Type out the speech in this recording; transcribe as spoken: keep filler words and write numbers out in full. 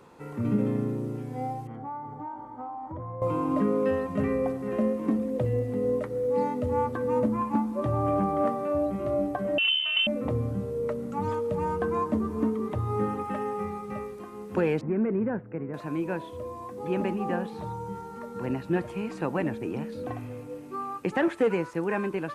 Pues bienvenidos, queridos amigos. Bienvenidos. Buenas noches o buenos días. Están ustedes, seguramente los